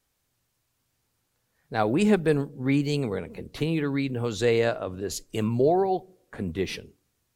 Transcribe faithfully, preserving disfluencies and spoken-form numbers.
Now, we have been reading, we're going to continue to read in Hosea of this immoral condition